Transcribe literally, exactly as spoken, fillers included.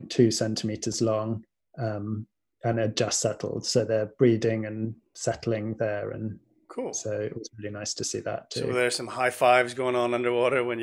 two centimeters long, um, and had just settled. So they're breeding and settling there. And cool. So it was really nice to see that too. So there's some high fives going on underwater when you